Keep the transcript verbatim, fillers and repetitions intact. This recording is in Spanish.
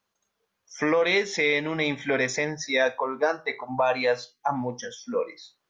Florece en una inflorescencia colgante con varias a muchas flores.